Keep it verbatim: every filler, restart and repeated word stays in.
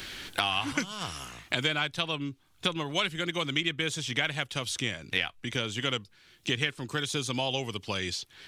Uh-huh. And then I tell them, tell them, what if you're going to go in the media business, you got to have tough skin. Yeah. Because you're going to get hit from criticism all over the place.